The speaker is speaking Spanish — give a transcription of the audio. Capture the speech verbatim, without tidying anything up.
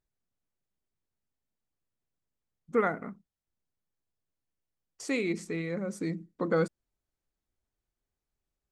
Claro. Sí, sí, es así. Porque a veces